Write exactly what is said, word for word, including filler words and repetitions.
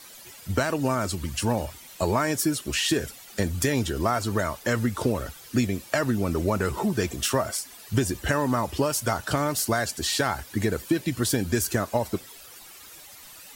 Battle lines will be drawn, alliances will shift, and danger lies around every corner, leaving everyone to wonder who they can trust. Visit ParamountPlus.com slash The Shot to get a fifty percent discount off the...